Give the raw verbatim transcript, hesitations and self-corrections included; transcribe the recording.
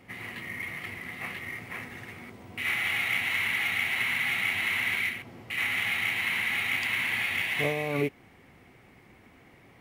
And we